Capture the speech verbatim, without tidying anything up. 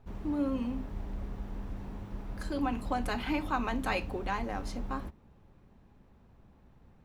มึงคือมันควรจะให้ความมั่นใจกูได้แล้วใช่ปะ